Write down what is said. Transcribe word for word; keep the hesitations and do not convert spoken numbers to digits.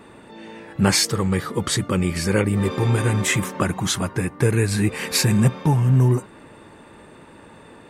Na stromech obsypaných zralými pomeranči v parku svaté Terezy se nepohnul